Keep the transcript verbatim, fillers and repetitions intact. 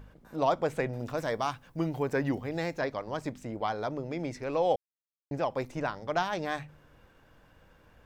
ร้อยเปอร์เซ็นต์มึงเข้าใจปะมึงควรจะอยู่ให้แน่ใจก่อนว่าสิบสี่วันแล้วมึงไม่มีเชื้อโรคมึงจะออกไปทีหลังก็ได้ไง